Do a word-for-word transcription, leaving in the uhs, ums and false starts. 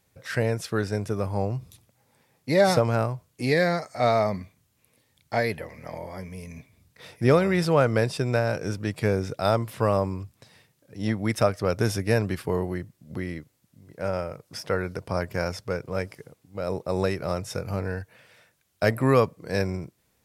transfers into the home. Yeah. Somehow. Yeah. Um, I don't know. I mean, the only know. reason why I mentioned that is because I'm from, you, we talked about this again before we, we, uh, started the podcast, but like a, a late onset hunter. I grew up in